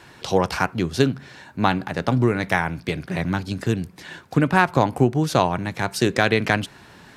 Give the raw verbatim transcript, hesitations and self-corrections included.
โทรทัศน์อยู่ซึ่งมันอาจจะต้องบูรณาการเปลี่ยนแปลงมากยิ่งขึ้นคุณภาพของครูผู้สอนนะครับสื่อการเรียนการ